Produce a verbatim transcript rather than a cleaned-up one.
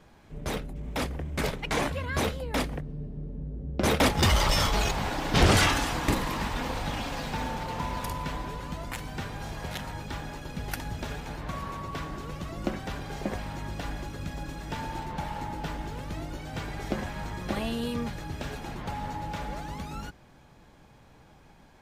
I can't get out of here! Lame.